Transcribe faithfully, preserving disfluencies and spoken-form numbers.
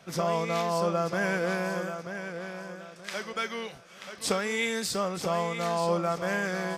صانع عالمه بگو بگو توی سلطان عالمه